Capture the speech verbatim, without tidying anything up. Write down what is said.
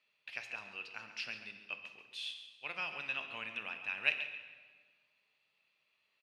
podcast downloads aren't trending upwards? What about when they're not going in the right direction?